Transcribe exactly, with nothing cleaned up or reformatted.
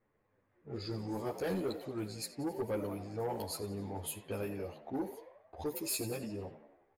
Je vous rappelle tout le discours valorisant l'enseignement supérieur court, professionnalisant.